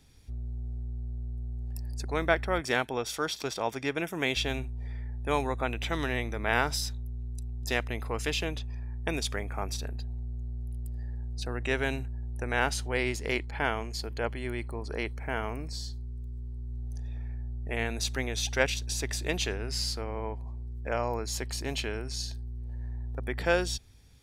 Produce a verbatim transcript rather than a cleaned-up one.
So going back to our example, let's first list all the given information, then we'll work on determining the mass, dampening coefficient, and the spring constant. So we're given the mass weighs eight pounds, so W equals eight pounds, and the spring is stretched six inches, so L is six inches, but because